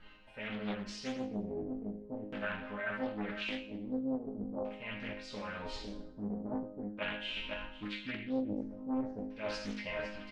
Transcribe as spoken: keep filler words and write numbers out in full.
family and single and gravel-rich volcanic soils, which give you a dusty tan.